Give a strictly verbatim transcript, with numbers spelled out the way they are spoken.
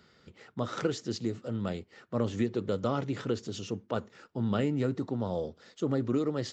maar Christus leef in my, maar ons weet ook dat daardie Christus is op pad om my en jou te kom haal. So my broer en my